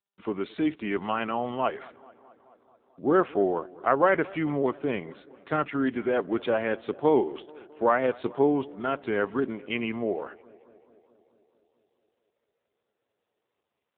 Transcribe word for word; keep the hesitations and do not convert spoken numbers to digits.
for the safety of mine own life. Wherefore I write a few more things, contrary to that which I had supposed, for I had supposed not to have written any more.